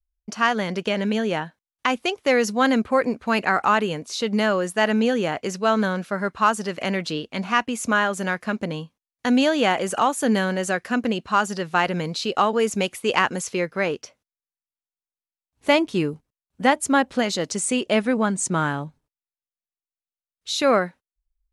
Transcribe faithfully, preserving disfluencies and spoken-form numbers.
Thailand again. Amelia. I think there is one important point our audience should know is that Amelia is well known for her positive energy and happy smiles in our company. Amelia is also known as our company positive vitamin. She always makes the atmosphere great. Thank you. That's my pleasure to see everyone smile. Sure.